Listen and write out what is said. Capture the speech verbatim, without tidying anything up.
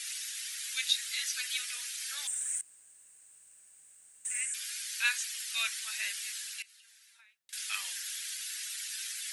which it is when you don't know. Then ask God for help if, if you find out.